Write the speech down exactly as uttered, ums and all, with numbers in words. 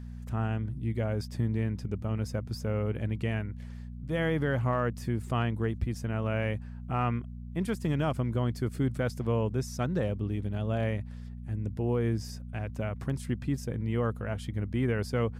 time you guys tuned in to the bonus episode. And again, very, very hard to find great pizza in L A. Um, interesting enough, I'm going to a food festival this Sunday, I believe, in L A, and the boys at uh, Prince Street Pizza in New York are actually going to be there. So